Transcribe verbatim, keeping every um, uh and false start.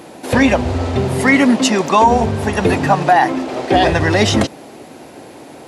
Freedom. Freedom to go, freedom to come back. Okay. When the relationship